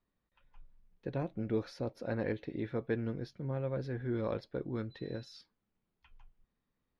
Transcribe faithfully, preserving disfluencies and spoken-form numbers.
Der Datendurchsatz einer Lte-E-Verbindung ist normalerweise höher als bei U M T S.